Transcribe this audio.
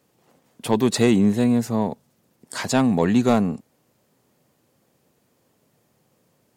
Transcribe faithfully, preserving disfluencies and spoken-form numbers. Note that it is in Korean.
저도 제 인생에서 가장 멀리 간